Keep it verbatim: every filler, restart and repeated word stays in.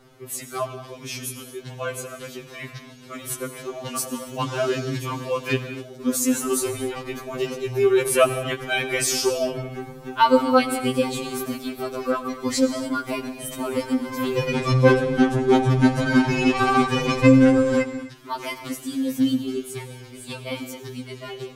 Цікаво, тому що тут відбувається на вихідних. Корівська підлога наступала йдуть роботи. Ну всі з розумінням підходять і дивляться, як на якесь шоу. А вихованці дитячої студії фотографу поширили макет, створили мультфільм. Макет постійно змінюється, з'являються нові деталі.